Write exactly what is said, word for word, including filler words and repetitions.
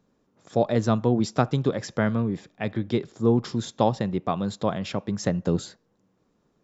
for example we starting to experiment with aggregate flow through stores and department store and shopping centres